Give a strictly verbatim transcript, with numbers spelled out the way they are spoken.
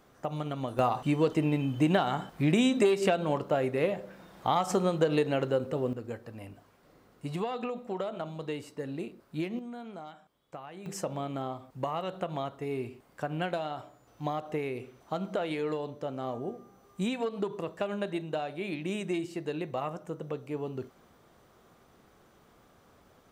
ತಮ್ಮನ ಮಗ ಇವತ್ತಿನ ದಿನ ಇಡೀ ದೇಶ ನೋಡ್ತಾ ಇದೆ ಹಾಸನದಲ್ಲಿ ನಡೆದಂಥ ಒಂದು ಘಟನೆಯನ್ನು. ನಿಜವಾಗ್ಲೂ ಕೂಡ ನಮ್ಮ ದೇಶದಲ್ಲಿ ಹೆಣ್ಣನ್ನು ತಾಯಿಗೆ ಸಮಾನ, ಭಾರತ ಮಾತೆ, ಕನ್ನಡ ಮಾತೆ ಅಂತ ಹೇಳುವಂಥ ನಾವು ಈ ಒಂದು ಪ್ರಕರಣದಿಂದಾಗಿ ಇಡೀ ದೇಶದಲ್ಲಿ ಭಾರತದ ಬಗ್ಗೆ ಒಂದು